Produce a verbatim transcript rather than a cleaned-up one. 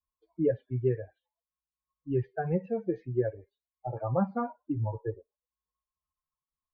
y aspilleras, y están hechas de sillares, argamasa y mortero.